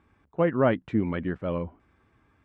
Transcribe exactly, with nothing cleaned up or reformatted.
Quite right, too, my dear fellow.